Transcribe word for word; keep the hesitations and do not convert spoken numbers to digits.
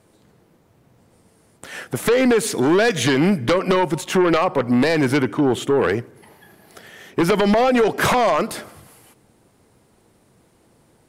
The famous legend, don't know if it's true or not, but man, is it a cool story, is of Immanuel Kant,